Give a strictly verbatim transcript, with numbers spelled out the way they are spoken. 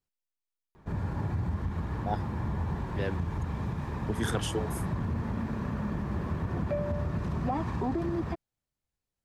صح. جامد. وفي خرشوف.